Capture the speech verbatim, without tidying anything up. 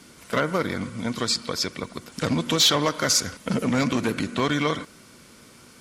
Într-adevăr, e într-o situație plăcută. Dar nu toți și-au luat case. În rândul debitorilor,